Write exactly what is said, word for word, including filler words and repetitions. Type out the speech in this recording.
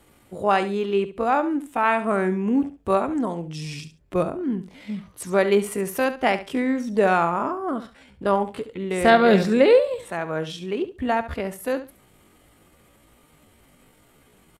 broyer les pommes, faire un mou de pomme, donc du jus de pomme. Mm. Tu vas laisser ça, ta cuve dehors. Donc, le... Ça va le, geler? Ça va geler. Puis là, après ça,